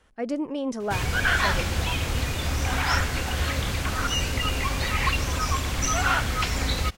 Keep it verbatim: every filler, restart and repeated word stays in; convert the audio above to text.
I didn't mean to laugh.